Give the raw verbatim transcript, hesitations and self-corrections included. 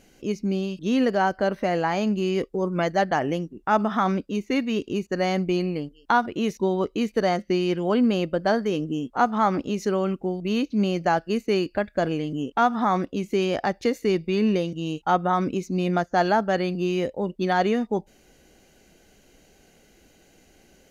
इसमें घी लगाकर फैलाएंगे और मैदा डालेंगे। अब हम इसे भी इस तरह बेल लेंगे। अब इसको इस तरह से रोल में बदल देंगे। अब हम इस रोल को बीच में धागे से कट कर लेंगे। अब हम इसे अच्छे से बेल लेंगे। अब हम इसमें मसाला भरेंगे और किनारियों को